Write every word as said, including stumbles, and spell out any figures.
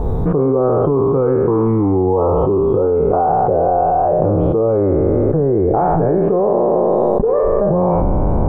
I'm so sorry for you. I'm so sorry, bastard. I'm sorry. Hey, ask me, are you sure?